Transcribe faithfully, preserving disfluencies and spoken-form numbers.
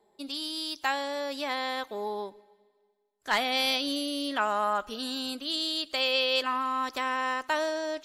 地得一个，该老平地得老家得。